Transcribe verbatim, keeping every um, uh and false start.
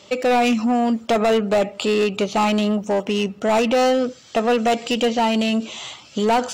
लेकर आई हूँ double bed की डिजाइनिंग, वो भी ब्राइडल डबल बेड की डिजाइनिंग। लक्स